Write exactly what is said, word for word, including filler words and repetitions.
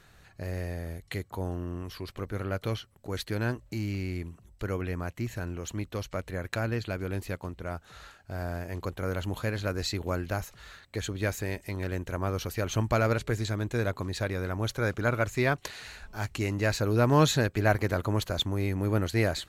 eh, que con sus propios relatos cuestionan y problematizan los mitos patriarcales, la violencia contra eh, en contra de las mujeres, la desigualdad que subyace en el entramado social. Son palabras precisamente de la comisaria de la muestra, de Pilar García, a quien ya saludamos. Eh, Pilar, ¿qué tal? ¿Cómo estás? Muy, muy buenos días.